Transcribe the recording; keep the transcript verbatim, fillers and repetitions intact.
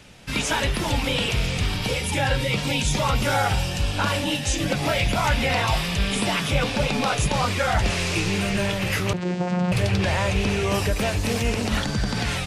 You try to fool me, it's gonna make me stronger. I need you to break hard now, cause I can't wait much longer.